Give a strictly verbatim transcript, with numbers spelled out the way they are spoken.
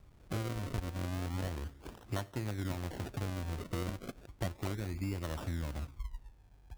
L'acte de durant les tres minuts per poder el dia de la senyora.